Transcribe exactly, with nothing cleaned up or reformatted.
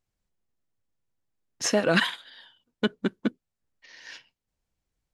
Será?